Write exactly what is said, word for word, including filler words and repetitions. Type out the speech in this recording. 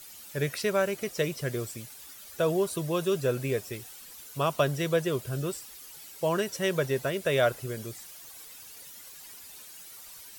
रिक्शे वारे खे चई छॾियोसीं त उहो सुबुह जो जल्दी अचे। मां पंजे बजे उठंदुसि, पौणे छहें बजे ताईं तयारु थी वेंदुसि।